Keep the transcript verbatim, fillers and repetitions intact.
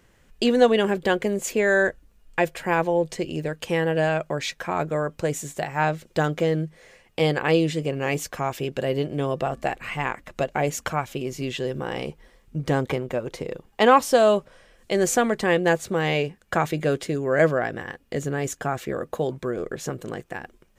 Even though we don't have Dunkins here, I've traveled to either Canada or Chicago or places that have Dunkin', and I usually get an iced coffee, but I didn't know about that hack. But iced coffee is usually my Dunkin' go-to. And also, in the summertime, that's my coffee go-to wherever I'm at, is an iced coffee or a cold brew or something like that.